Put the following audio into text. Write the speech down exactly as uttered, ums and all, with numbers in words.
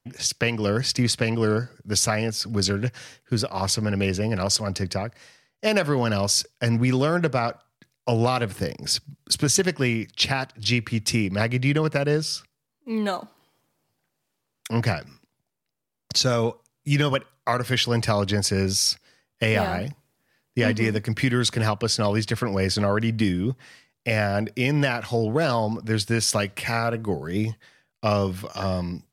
Spangler, Steve Spangler, the science wizard, who's awesome and amazing, and also on TikTok, and everyone else. And we learned about a lot of things, specifically Chat G P T. Maggie, do you know what that is? No. Okay. So you know what artificial intelligence is, A I, yeah. the mm-hmm. idea that computers can help us in all these different ways and already do. And in that whole realm, there's this like category of um,